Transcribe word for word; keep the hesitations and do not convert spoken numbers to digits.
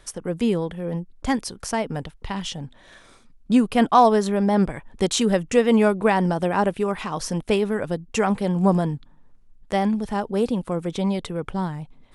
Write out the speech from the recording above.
that revealed her intense excitement of passion. "You can always remember that you have driven your grandmother out of your house in favor of a drunken woman." Then, without waiting for Virginia to reply,